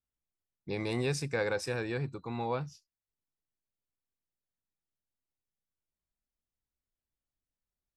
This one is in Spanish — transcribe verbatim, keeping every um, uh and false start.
Bien, bien, Jessica, gracias a Dios. ¿Y tú cómo vas?